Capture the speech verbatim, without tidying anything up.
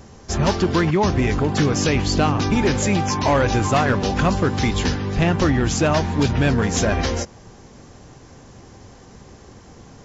Help to bring your vehicle to a safe stop. Heated seats are a desirable comfort feature. Pamper yourself with memory settings.